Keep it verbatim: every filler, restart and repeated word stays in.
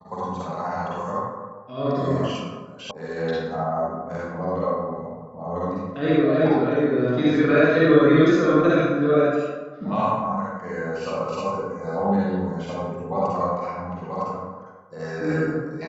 برضه مسقعة أعرفها. اه طبعا. آه، مع مرات بقى ومع والدي. ايوه ايوه ايوه، ده في ذكريات حلوه دي ولسه موجوده لحد دلوقتي. اه عندك آه، شا- شاطئ آه، رومل وشاطئ كليوباترا، تحت حمام كليوباترا. آه، امم.